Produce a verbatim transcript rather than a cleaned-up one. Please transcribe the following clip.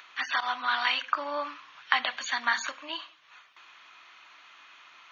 Assalamualaikum, ada pesan masuk nih.